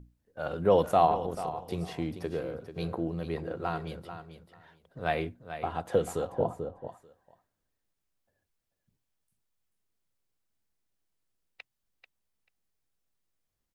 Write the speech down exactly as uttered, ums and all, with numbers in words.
呃肉燥或什么进去这个名古屋那边的拉面来把它特色化。